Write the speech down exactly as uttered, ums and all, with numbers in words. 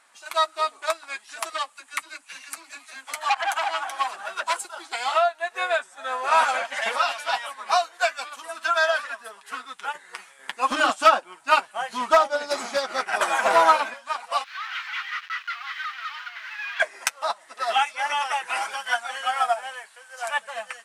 Şedaptan belli, kızıl attı, kızıl etti, kızıl geçti. Basit bir şey ya. Ne demezsin ama. Al bir dakika, Turgut'u merak ediyorum, Turgut'u. Turgut say. Durdan böyle de bir şey katma.